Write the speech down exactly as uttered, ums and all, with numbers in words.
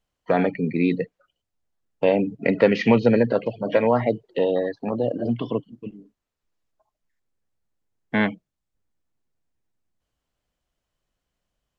في اماكن جديده. فاهم؟ انت مش ملزم ان انت هتروح مكان واحد، آه، اسمه ده لازم تخرج فيه كل يوم. مم.